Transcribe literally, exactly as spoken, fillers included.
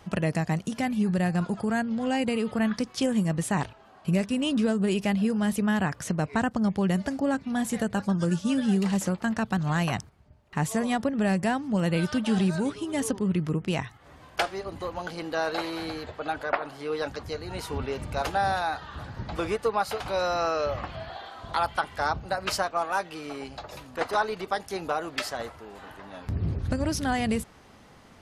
memperdagangkan ikan hiu beragam ukuran mulai dari ukuran kecil hingga besar. Hingga kini jual beli ikan hiu masih marak sebab para pengepul dan tengkulak masih tetap membeli hiu-hiu hasil tangkapan nelayan. Hasilnya pun beragam mulai dari tujuh ribu hingga sepuluh ribu rupiah. Tapi untuk menghindari penangkapan hiu yang kecil ini sulit karena begitu masuk ke alat tangkap tidak bisa keluar lagi kecuali dipancing baru bisa itu. Pengurus nelayan desa